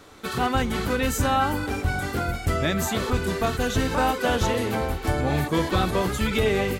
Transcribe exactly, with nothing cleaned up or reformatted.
Le travail, il connaît ça, même s'il peut tout partager, partager, mon copain portugais.